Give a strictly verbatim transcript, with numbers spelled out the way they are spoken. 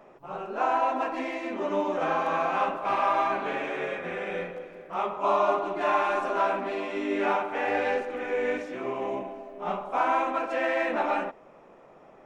Malamati murura amfaneve, am portuguese l'armia fes crucium, am farmacena